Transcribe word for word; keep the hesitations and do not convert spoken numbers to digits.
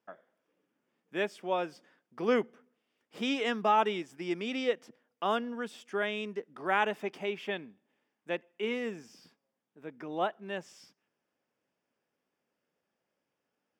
This was Gloop. He embodies the immediate, unrestrained gratification that is the gluttonous